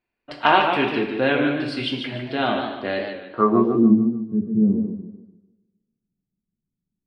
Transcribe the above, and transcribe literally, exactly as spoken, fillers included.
After the Baron decision came down, that probably prevailed.